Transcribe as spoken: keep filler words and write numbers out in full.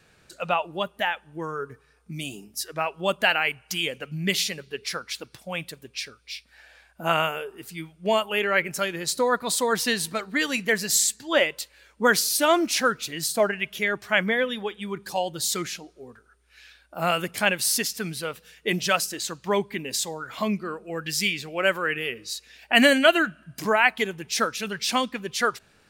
about what that word means, about what that idea, the mission of the church, the point of the church. Uh, if you want later, I can tell you the historical sources, but really there's a split where some churches started to care primarily what you would call the social order, uh, the kind of systems of injustice or brokenness or hunger or disease or whatever it is. And then another bracket of the church, another chunk of the church